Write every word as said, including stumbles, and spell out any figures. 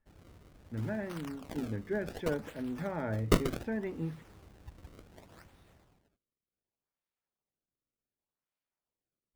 The man in the dress shirt and tie is standing in